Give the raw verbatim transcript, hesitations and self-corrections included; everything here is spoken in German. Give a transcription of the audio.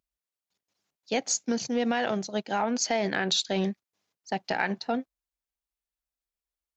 Jetzt müssen wir mal unsere grauen Zellen anstrengen, sagte Anton.